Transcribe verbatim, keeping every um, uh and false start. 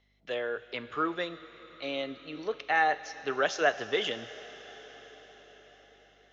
They're improving, and you look at the rest of that division,